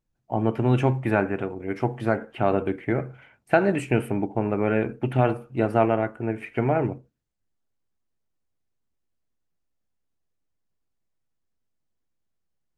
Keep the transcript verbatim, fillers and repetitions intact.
Anlatımı da çok güzel yer alıyor. Çok güzel kağıda döküyor. Sen ne düşünüyorsun bu konuda? Böyle bu tarz yazarlar hakkında bir fikrin var mı?